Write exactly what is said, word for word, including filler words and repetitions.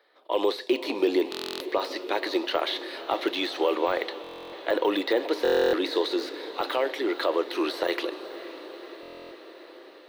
Almost eighty million plastic packaging trash are produced worldwide, and only ten percent of resources are currently recovered through recycling.